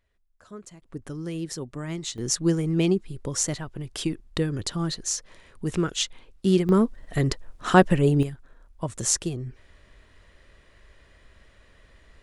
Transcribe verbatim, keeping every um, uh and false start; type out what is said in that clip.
Contact with the leaves or branches will in many people set up an acute dermatitis with much edema and hyperemia of the skin.